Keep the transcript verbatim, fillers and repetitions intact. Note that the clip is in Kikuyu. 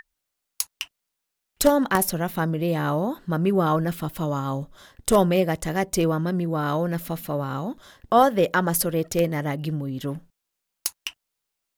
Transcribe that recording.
Tom acora family yao, mami wao na baba wao. Tom e gatagati wa mami wao na baba wao, othe amacorete na rangi mũirũ.